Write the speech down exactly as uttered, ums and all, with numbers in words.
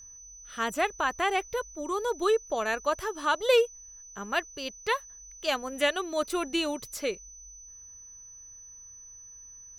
হাজার পাতার একটা পুরনো বই পড়ার কথা ভাবলেই আমার পেটটা কেমন যেন মোচড় দিয়ে উঠছে।